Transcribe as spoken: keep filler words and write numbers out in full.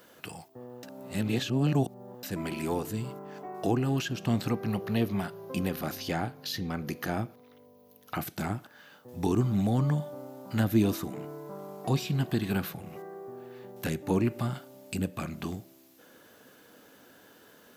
Το έμοιασε όλο θεμελιώδη, όλα όσα στο ανθρώπινο πνεύμα είναι βαθιά, σημαντικά, αυτά μπορούν μόνο να βιωθούν, όχι να περιγραφούν. Τα υπόλοιπα είναι παντού